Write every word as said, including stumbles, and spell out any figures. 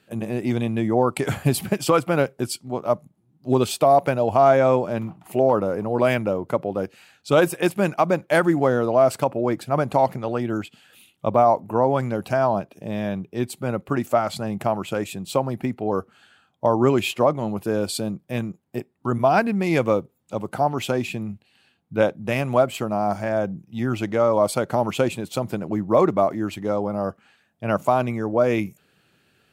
and even in New York. It's been, so it's been a it's uh, with a stop in Ohio and Florida, in Orlando, a couple of days. So it's it's been I've been everywhere the last couple of weeks, and I've been talking to leaders about growing their talent, and it's been a pretty fascinating conversation. So many people are are really struggling with this, and and it reminded me of a of a conversation that Dan Webster and I had years ago. I say a conversation, it's something that we wrote about years ago in our in our Finding Your Way